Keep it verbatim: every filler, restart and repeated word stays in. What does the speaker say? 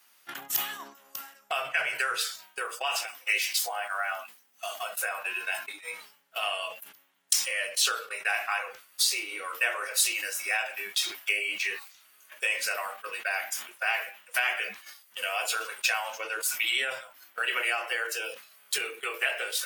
Um, I mean, there's there's lots of allegations flying around uh, unfounded in that meeting, um, and certainly that I don't see or never have seen as the avenue to engage in things that aren't really backed with fact. In fact, and you know, I'd certainly challenge whether it's the media or anybody out there to to go vet those